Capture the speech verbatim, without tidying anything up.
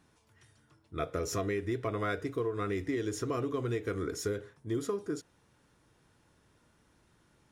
නත්තල් සමයේදී පනවා ඇති කොරෝනා නීති එලෙසම අනුගමනය කරන ලෙස නිව් සවුත්